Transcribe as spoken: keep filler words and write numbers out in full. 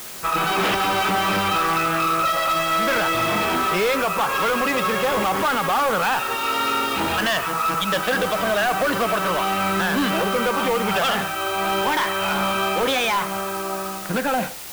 எங்க அப்பா இவ்வளவு முடி வச்சிருக்கேன். உங்க அப்பா நான் பாவகரா? அண்ணே, இந்த திருட்டு பசங்களை போலீஸ்ல படுத்துருவான். ஒருத்தன் தப்பிச்சு ஓடி போயிட்டான். ஓடா ஓடியா கணக்கால